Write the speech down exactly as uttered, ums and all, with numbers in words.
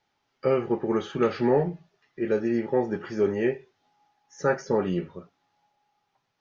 œuvre pour le soulagement et la délivrance des prisonniers, cinq cents livres.